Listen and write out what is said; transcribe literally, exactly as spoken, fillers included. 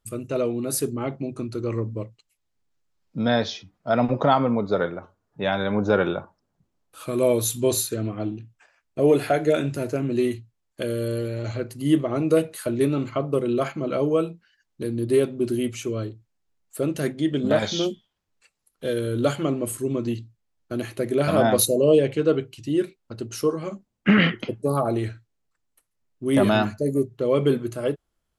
فانت لو مناسب معاك ممكن تجرب برضه. ماشي، انا ممكن اعمل موتزاريلا، يعني موتزاريلا. خلاص بص يا معلم، اول حاجة انت هتعمل ايه؟ آه هتجيب عندك، خلينا نحضر اللحمة الاول لان ديت بتغيب شوية. فانت هتجيب اللحمة، ماشي. آه اللحمة المفرومة دي هنحتاج لها تمام. بصلاية كده بالكتير، هتبشرها وتحطها عليها. تمام. وهنحتاج التوابل بتاعتها،